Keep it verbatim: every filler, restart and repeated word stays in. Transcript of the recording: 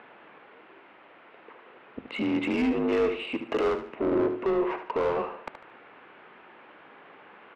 Деревня Хитропоповка.